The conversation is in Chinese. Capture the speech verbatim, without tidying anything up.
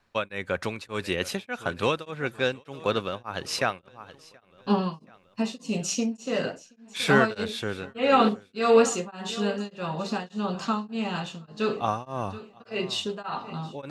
过那个中秋节，其实很多都是跟中国的文化很像的。嗯，还是挺亲切的。然后是的，也是的。也有也有我喜欢吃的那种，我喜欢吃那种汤面啊什么，就就啊。可以吃到，嗯。我